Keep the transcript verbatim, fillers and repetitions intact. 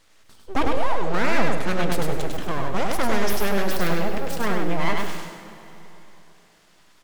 But you weren't coming to the Chipotle, so last time I was trying to perform that.